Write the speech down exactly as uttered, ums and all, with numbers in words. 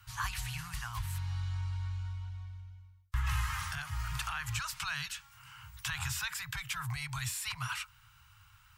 Life you love. Uh, I've just played Take a Sexy Picture of Me by C MAT.